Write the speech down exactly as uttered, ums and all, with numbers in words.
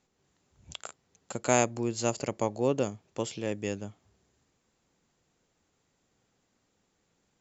какая будет завтра погода после обеда